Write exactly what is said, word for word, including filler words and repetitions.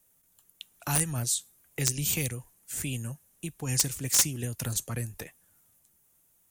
Además, es ligero, fino y puede ser flexible o transparente.